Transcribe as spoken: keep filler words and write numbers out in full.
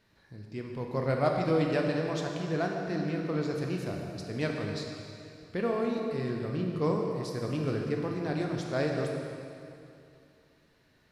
El tiempo corre rápido y ya tenemos aquí delante el miércoles de ceniza, este miércoles. Pero hoy, el domingo, este domingo del tiempo ordinario, nos trae dos